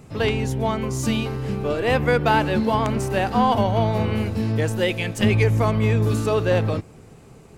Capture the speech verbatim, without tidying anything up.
Plays one scene, but everybody wants their own. Yes, they can take it from you, so they're gonna